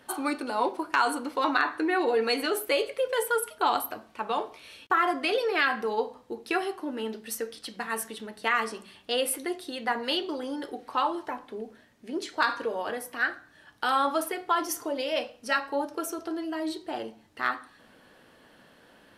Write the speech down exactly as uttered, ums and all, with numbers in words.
muito não, por causa do formato do meu olho, mas eu sei que tem pessoas que gostam, tá bom? Para delineador, o que eu recomendo pro seu kit básico de maquiagem é esse daqui, da Maybelline, o Color Tattoo, vinte e quatro horas, tá? Uh, você pode escolher de acordo com a sua tonalidade de pele, tá?